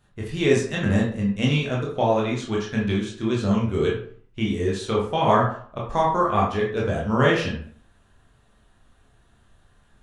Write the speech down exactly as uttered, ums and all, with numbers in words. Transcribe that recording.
If he is eminent in any of the qualities which conduce to his own good, he is, so far, a proper object of admiration.